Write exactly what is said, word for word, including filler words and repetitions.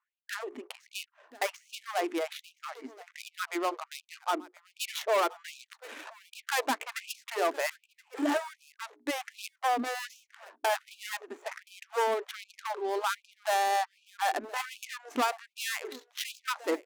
I don't think it's seasonal aviation ethos. You might be wrong on it. I'm sure I'm right. You go back in the history of it, loads of big bombers, um, you know, the Second World War, during the Cold War landed there, uh, Americans landed there, it was just massive.